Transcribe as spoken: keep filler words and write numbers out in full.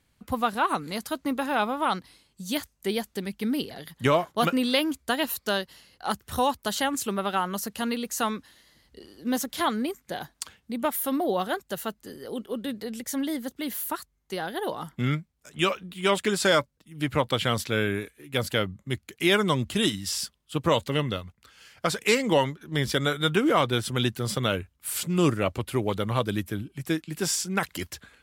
på varann. Jag tror att ni behöver varann jätte, jättemycket mer. Ja, och att men... ni längtar efter att prata känslor med varann och så kan ni liksom... Men så kan ni inte. Ni bara förmår inte för att, och, och det, liksom, livet blir fattigare då. Mm. Jag, jag skulle säga att vi pratar känslor ganska mycket. Är det någon kris så pratar vi om den. Alltså en gång minns jag när, när du och jag hade som en liten sån här fnurra på tråden och hade lite, lite, lite snackigt.